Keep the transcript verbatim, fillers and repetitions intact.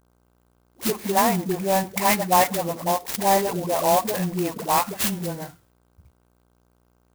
Zu klein gehören keine weiteren Ortsteile oder Orte im geografischen Sinne.